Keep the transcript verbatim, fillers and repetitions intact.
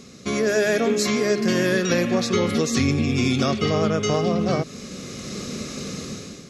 Dieron siete leguas los dos sin hablar palabra.